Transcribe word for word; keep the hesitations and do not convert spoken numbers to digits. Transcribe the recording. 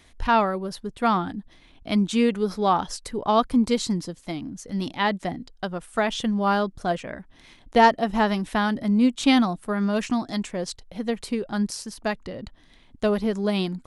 power was withdrawn, and Jude was lost to all conditions of things in the advent of a fresh and wild pleasure, that of having found a new channel for emotional interest hitherto unsuspected, though it had lain